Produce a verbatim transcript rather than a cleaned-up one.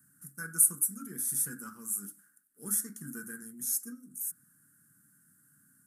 Nerede satılır ya şişede hazır. O şekilde denemiştim.